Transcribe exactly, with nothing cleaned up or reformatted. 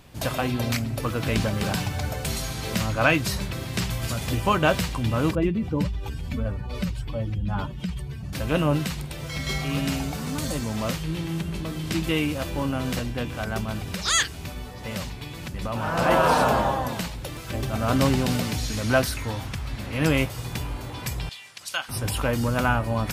tsaka yung pagkakaiba nila, mga ka-rides. But before that, kung bago kayo dito, well, subscribe nyo na. Sa ganon, eh, malay mo, magbigay ako ng dagdag kaalaman sa iyo. Diba mga ka-rides? Kahit ano-ano yung vlogs ko. Anyway, basta, subscribe mo na lang ako.